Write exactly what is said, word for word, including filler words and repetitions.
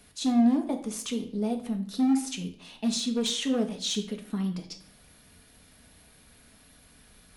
She knew that the street led from King Street, and she was sure that she could find it.